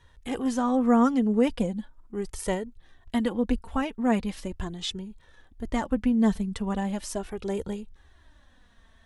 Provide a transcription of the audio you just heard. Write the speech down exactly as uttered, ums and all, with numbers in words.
"It was all wrong and wicked," Ruth said, "and it will be quite right if they punish me, but that would be nothing to what I have suffered lately."